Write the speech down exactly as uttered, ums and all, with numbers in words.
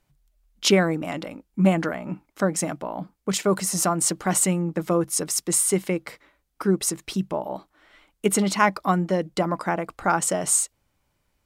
gerrymandering, for example, which focuses on suppressing the votes of specific groups of people. It's an attack on the democratic process.